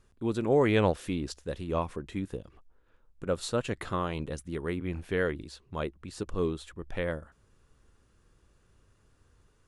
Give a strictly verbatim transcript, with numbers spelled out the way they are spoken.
It was an oriental feast that he offered to them, but of such a kind as the Arabian fairies might be supposed to prepare.